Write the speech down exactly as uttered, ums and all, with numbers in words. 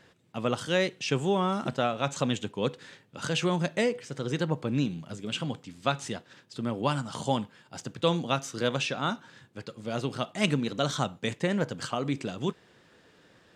אבל אחרי שבוע אתה רץ חמש דקות, ואחרי שבוע אומרים לך, היי, קצת רזית בפנים, אז גם יש לך מוטיבציה, זאת אומרת, וואלה, נכון, אז אתה פתאום רץ רבע שעה, ואז אומרים לך, היי, גם ירדה לך הבטן, ואתה בכלל בהתלהבות,